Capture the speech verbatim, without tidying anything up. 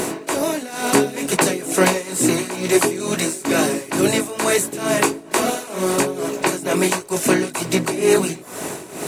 Don't lie. Make it tell your friends, say you the feel this guy. Don't even waste time. Uh-uh. Cause now me you go follow the day we